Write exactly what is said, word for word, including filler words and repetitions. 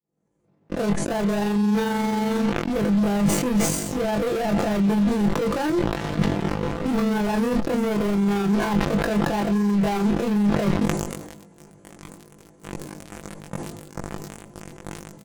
reksadana berbasis syariah tadi itu kan mengalami penurunan, apakah karena dumping tax